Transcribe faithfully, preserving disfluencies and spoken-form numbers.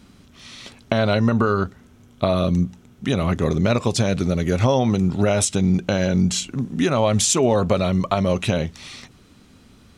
And I remember, um, you know, I go to the medical tent and then I get home and rest and, and you know, I'm sore, but I'm I'm okay.